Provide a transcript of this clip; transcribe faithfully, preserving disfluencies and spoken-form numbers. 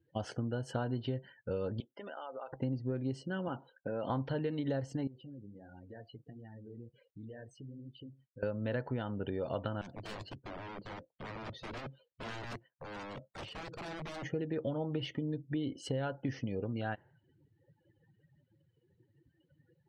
Aslında sadece, eee, gittim abi Akdeniz bölgesine ama, eee, Antalya'nın ilerisine geçemedim ya. Gerçekten yani böyle ilerisi benim için, eee, merak uyandırıyor. Adana gerçekten aşağı yukarı ben şöyle bir on on beş günlük bir seyahat düşünüyorum. Yani